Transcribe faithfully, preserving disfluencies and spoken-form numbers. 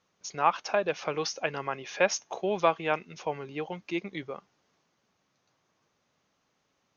Als Nachteil der Verlust einer manifest kovarianten Formulierung gegenüber.